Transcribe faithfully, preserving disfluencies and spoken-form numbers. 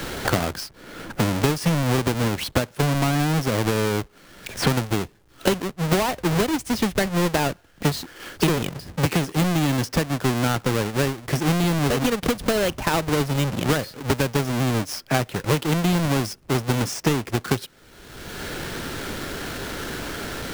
Cox. Um, those seem a little bit more respectful in my eyes, although sort of the... Like, what, what is disrespectful about just so, Indians? Because Indian is technically not the right, right? Because Indian was... Like, you know, kids play like cowboys and Indians. Right, but that doesn't mean it's accurate. Like, Indian was, was the mistake, the Chris...